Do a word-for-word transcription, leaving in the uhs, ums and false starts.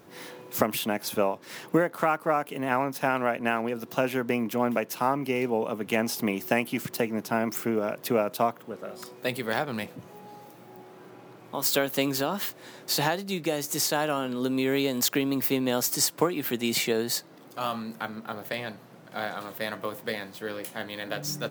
from Schnecksville. We're at Croc Rock in Allentown right now, and we have the pleasure of being joined by Tom Gable of Against Me. Thank you for taking the time for, uh, to uh, talk with us. Thank you for having me. I'll start things off. So how did you guys decide on Lemuria and Screaming Females to support you for these shows? Um, I'm I'm a fan. I, I'm a fan of both bands, really. I mean, and that's that's